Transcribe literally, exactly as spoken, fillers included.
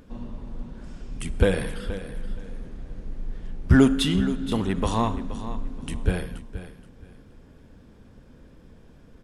du Père, blotti dans les bras du Père.